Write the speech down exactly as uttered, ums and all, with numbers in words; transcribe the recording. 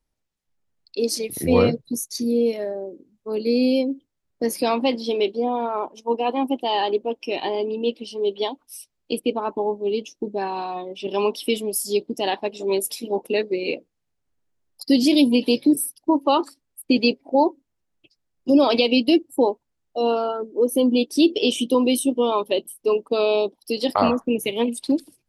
Et j'ai fait Ouais. tout ce qui est euh, volley. Parce que, en fait, j'aimais bien. Je regardais, en fait, à, à l'époque, un animé que j'aimais bien. Et c'était par rapport au volley. Du coup, bah, j'ai vraiment kiffé. Je me suis dit, écoute, à la fac, je vais m'inscrire au club. Et pour te dire, ils étaient tous trop forts. C'était des pros. Non, non, il y avait deux pros euh, au sein de l'équipe. Et je suis tombée sur eux, en fait. Donc, euh, pour te dire que moi, je Ah, connaissais rien du tout.